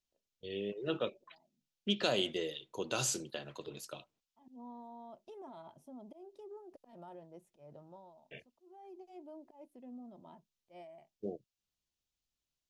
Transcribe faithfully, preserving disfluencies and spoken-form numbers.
えー、なんか、みたいな。機械でこう出すみたいなことですか？あのー今、その電気分解もあるんですけれども、触媒で分解するものもあって、お